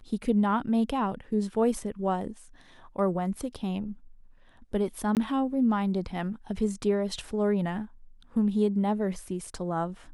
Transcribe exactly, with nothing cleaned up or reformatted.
He could not make out whose voice it was, or whence it came, but it somehow reminded him of his dearest Florina, whom he had never ceased to love.